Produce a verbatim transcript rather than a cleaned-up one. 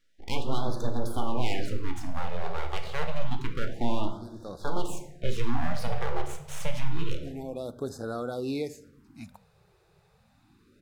as well as give them some layers of maximum body armor. Like, how do you have to perform? How much is yours and how much C G I? Una hora después, a la hora diez,